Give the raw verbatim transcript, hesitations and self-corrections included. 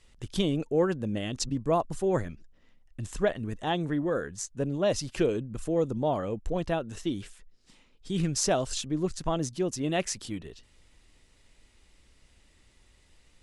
The king ordered the man to be brought before him, and threatened with angry words that unless he could, before the morrow, point out the thief, he himself should be looked upon as guilty and executed.